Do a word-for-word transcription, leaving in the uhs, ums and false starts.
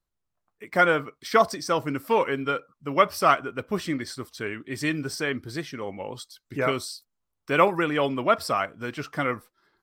it kind of shot itself in the foot in that the website that they're pushing this stuff to is in the same position almost because yep. they don't really own the website. They're just kind of